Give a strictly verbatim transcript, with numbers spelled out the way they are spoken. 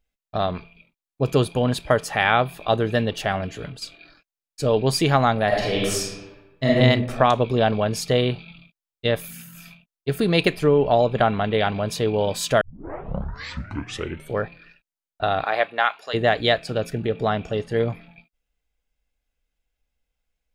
um, what those bonus parts have other than the challenge rooms. So we'll see how long that takes. And then probably on Wednesday, if if we make it through all of it on Monday, on Wednesday we'll start. Super excited for. Uh, I have not played that yet, so that's going to be a blind playthrough.